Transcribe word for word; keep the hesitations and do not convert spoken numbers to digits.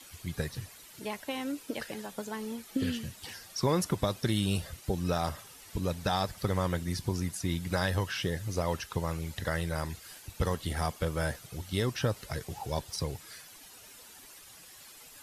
Vítajte. Ďakujem, ďakujem za pozvanie. Tešne. Slovensko patrí podľa, podľa dát, ktoré máme k dispozícii, k najhoršie zaočkovaným krajinám proti há pé vé u dievčat aj u chlapcov.